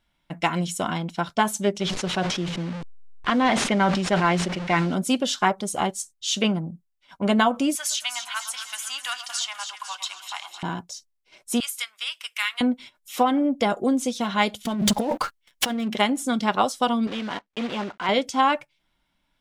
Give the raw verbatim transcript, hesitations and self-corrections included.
gar nicht so einfach, das wirklich zu vertiefen. Anna ist genau diese Reise gegangen und sie beschreibt es als Schwingen. Und genau dieses Schwingen hat sich für sie durch das Schema Du Coaching verändert. Sie ist den Weg gegangen von der Unsicherheit, vom Druck, von den Grenzen und Herausforderungen in ihrem Alltag